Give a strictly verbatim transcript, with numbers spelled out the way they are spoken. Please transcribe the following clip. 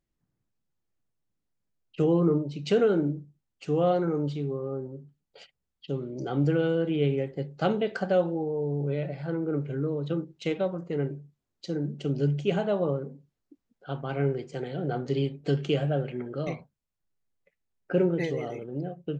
좋은 음식, 저는 좋아하는 음식은 좀 남들이 얘기할 때 담백하다고 해- 하는 거는 별로 좀 제가 볼 때는 저는 좀 느끼하다고 다 말하는 거 있잖아요. 남들이 느끼하다 그러는 네. 거. 그런 거 네네네. 좋아하거든요.